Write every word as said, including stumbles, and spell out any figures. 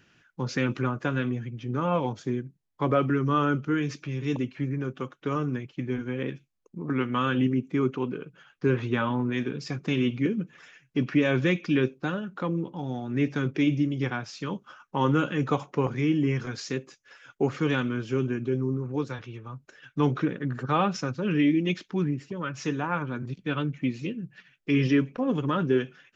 On s'est implanté en Amérique du Nord, on s'est probablement un peu inspiré des cuisines autochtones mais qui devaient être probablement limitées autour de, de viande et de certains légumes. Et puis avec le temps, comme on est un pays d'immigration, on a incorporé les recettes au fur et à mesure de, de nos nouveaux arrivants. Donc, grâce à ça, j'ai eu une exposition assez large à différentes cuisines et j'ai pas vraiment de